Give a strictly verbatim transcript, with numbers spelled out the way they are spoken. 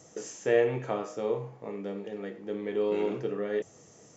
sandcastle on the in like the middle to the right